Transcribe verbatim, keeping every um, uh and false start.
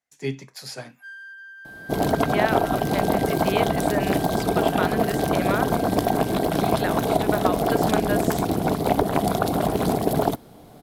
tätig zu sein. Ja, Authentizität ist ein super spannendes Thema. Wie glaubst du überhaupt, dass man das